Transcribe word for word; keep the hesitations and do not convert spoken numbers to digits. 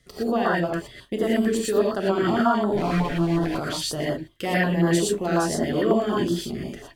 kuvailevat, miten he pystyvät ottamaan aamulla kasteen, käärmeen suklaaseen ja luomaan ihmeitä.